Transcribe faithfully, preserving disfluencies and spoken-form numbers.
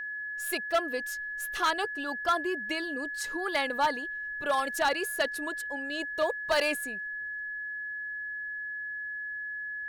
ਸਿੱਕਮ ਵਿੱਚ ਸਥਾਨਕ ਲੋਕਾਂ ਦੀ ਦਿਲ ਨੂੰ ਛੂਹ ਲੈਣ ਵਾਲੀ ਪਰਾਹੁਣਚਾਰੀ ਸੱਚਮੁੱਚ ਉਮੀਦ ਤੋਂ ਪਰੇ ਸੀ।